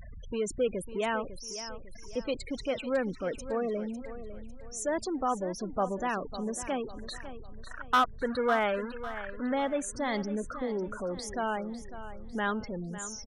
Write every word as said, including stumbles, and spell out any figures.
to be as big as the Alps, if it could get room for its boiling. Certain bubbles have bubbled out and escaped. Up and away, and there they stand in the cool, cold sky. Mountains,